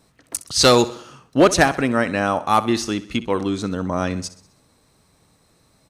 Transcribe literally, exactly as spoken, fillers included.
So what's happening right now? Obviously, people are losing their minds.